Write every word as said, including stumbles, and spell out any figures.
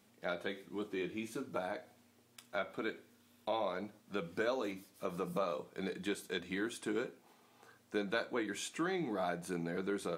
I take with the adhesive back, I put it on the belly of the bow and it just adheres to it. Then that way your string rides in there. There's a,